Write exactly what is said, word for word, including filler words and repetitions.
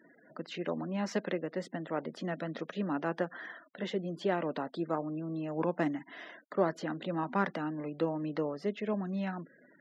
cât și România se pregătesc pentru a deține pentru prima dată președinția rotativă a Uniunii Europene. Croația în prima parte a anului două mii douăzeci, România